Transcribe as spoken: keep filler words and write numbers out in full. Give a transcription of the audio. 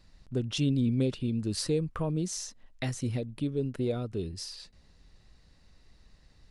The genie made him the same promise as he had given the others.